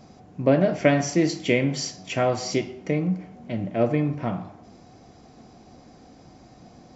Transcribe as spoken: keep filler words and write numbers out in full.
Bernard Francis James, Chau Sik Ting and Alvin Pang.